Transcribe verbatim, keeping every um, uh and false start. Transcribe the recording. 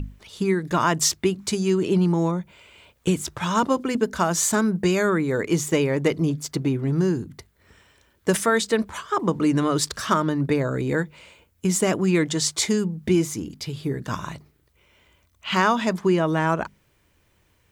hear God speak to you anymore, it's probably because some barrier is there that needs to be removed. The first and probably the most common barrier is that we are just too busy to hear God. How have we allowed